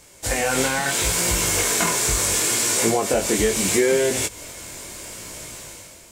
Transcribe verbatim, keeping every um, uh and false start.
pan there. We want that to get good.